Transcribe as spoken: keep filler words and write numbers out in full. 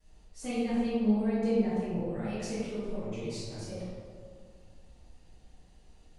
Say nothing more and do nothing more. I accept your apologies, I said.